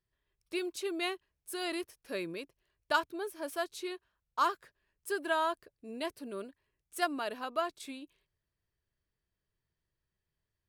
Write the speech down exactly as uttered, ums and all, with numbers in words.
تِم چھِ مےٚ ژٲرِتھ تھٲیمٕتۍ تَتھ منٛز ہسا چھِ اکھ ژٕ درٛاکھ نٮ۪تھ نوٚن ژےٚ مرحبا چُھے۔